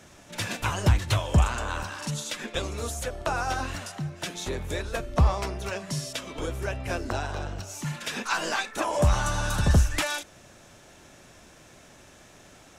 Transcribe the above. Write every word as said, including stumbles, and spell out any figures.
I like to watch. Eu não sais pas. Je vais le pendre with red colors. I like to watch.